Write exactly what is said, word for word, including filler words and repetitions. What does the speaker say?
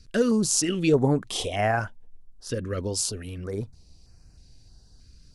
"Oh, Sylvia won't care," said Ruggles serenely.